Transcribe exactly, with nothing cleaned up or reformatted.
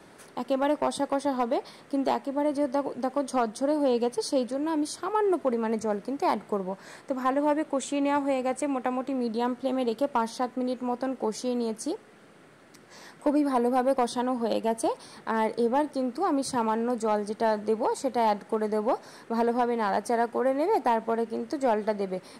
একেবারে কষা কষা হবে, কিন্তু একেবারে যে দেখো ঝরঝরে হয়ে গেছে, সেই জন্য আমি সামান্য পরিমাণে জল কিন্তু অ্যাড করব। তো ভালোভাবে কষিয়ে নেওয়া হয়ে গেছে, মোটামুটি মিডিয়াম ফ্লেমে রেখে পাঁচ সাত মিনিট মতন কষিয়ে নিয়েছি। খুবই ভালোভাবে কষানো হয়ে গেছে। আর এবার কিন্তু আমি সামান্য জল যেটা দেব সেটা অ্যাড করে দেব। ভালোভাবে নাড়াচাড়া করে নেবে, তারপরে কিন্তু জলটা দেবে।